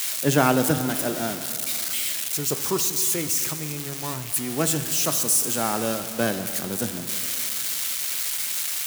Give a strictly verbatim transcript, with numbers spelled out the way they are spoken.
اجى على ذهنك الآن. There's a person's face coming in your mind. في وجه شخص اجى على بالك على ذهنك.